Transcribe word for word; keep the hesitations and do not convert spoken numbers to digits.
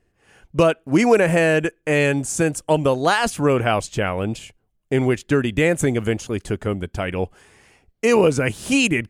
But we went ahead and since on the last Roadhouse Challenge, in which Dirty Dancing eventually took home the title, it was a heated